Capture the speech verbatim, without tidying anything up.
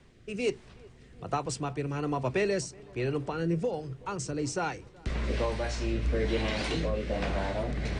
David. Matapos mapirmahan ng mga papeles, pinanumpanan ni Vong ang salaysay. Ikaw ba si Ferdinand Hipólito Navarro?